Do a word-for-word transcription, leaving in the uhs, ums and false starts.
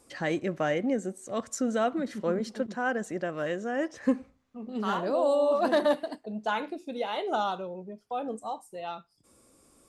Hi, ihr beiden, ihr sitzt auch zusammen. Ich freue mich total, dass ihr dabei seid. Hallo. Und danke für die Einladung. Wir freuen uns auch sehr.